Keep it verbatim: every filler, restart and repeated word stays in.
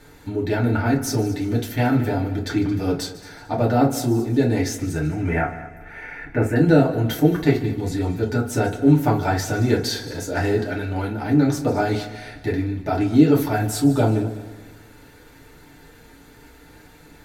modernen Heizung, die mit Fernwärme betrieben wird. Aber dazu in der nächsten Sendung mehr. Das Sender- und Funktechnikmuseum wird derzeit umfangreich saniert. Es erhält einen neuen Eingangsbereich, der den barrierefreien Zugang